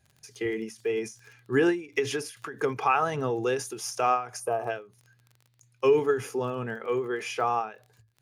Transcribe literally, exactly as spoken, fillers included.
security space. Really, it's just compiling a list of stocks that have overflown or overshot